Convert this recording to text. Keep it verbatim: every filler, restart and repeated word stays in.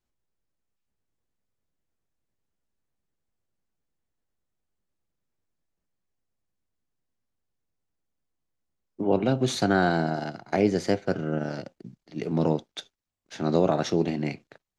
والله بص، انا عايز اسافر آه، الامارات عشان ادور على شغل هناك.